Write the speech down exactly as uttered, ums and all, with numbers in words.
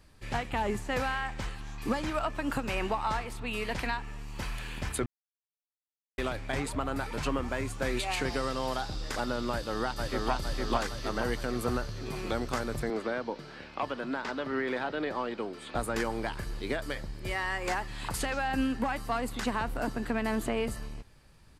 Okay, so uh, when you were up and coming, what artists were you looking at? To be like Bassman and that, the drum and bass days, yeah. Trigger and all that, and then like the rap, like, the rap, like, like Americans and that, them kind of things there. But other than that, I never really had any idols as a young guy. You get me? Yeah, yeah. So um, what advice would you have for up and coming M Cs?